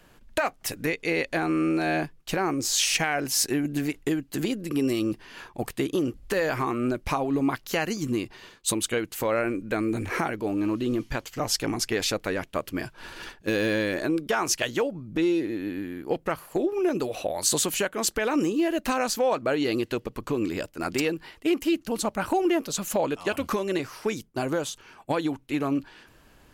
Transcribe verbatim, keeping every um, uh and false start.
Det är en eh, kranskärlsutvidgning och det är inte han Paolo Macchiarini som ska utföra den den här gången, och det är ingen petflaska man ska ersätta hjärtat med. Eh, en ganska jobbig operation ändå, Hans, och så försöker de spela ner det Taras Wahlberg och gänget uppe på Kungligheterna. Det är en, det är en titthålsoperation, det är inte så farligt. Ja. Jag tror kungen är skitnervös och har gjort i de